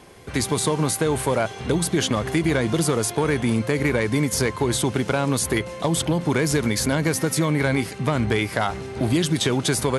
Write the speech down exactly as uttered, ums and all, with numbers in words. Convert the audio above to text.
Sposobnost EUFOR-a da uspješno aktivira i brzo rasporedi i integrira jedinice koje su u pripravnosti, a u sklopu rezervnih snaga stacioniranih van B i H. U vježbi će učestvovati